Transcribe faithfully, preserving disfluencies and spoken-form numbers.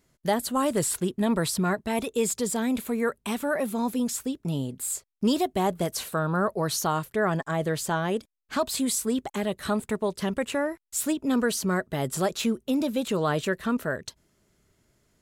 That's why the Sleep Number Smart Bed is designed for your ever-evolving sleep needs. Need a bed that's firmer or softer on either side? Helps you sleep at a comfortable temperature? Sleep Number Smart Beds let you individualize your comfort.